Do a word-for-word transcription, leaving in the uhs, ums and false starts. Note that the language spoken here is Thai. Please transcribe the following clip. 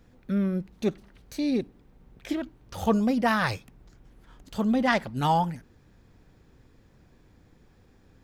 จุดที่คิดว่าทนไม่ได้ทนไม่ได้กับน้องเนี่ย